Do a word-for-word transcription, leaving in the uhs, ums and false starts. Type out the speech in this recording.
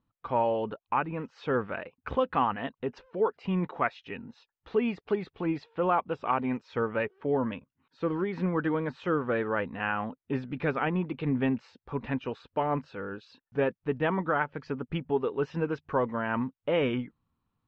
called Audience Survey. Click on it. It's fourteen questions. Please, please, please fill out this audience survey for me. So the reason we're doing a survey right now is because I need to convince potential sponsors that the demographics of the people that listen to this program, A,